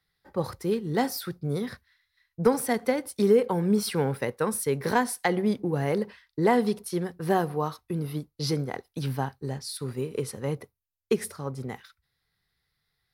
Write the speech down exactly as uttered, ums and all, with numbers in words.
porter, la soutenir. Dans sa tête, il est en mission en fait, hein. C'est grâce à lui ou à elle, la victime va avoir une vie géniale. Il va la sauver et ça va être extraordinaire.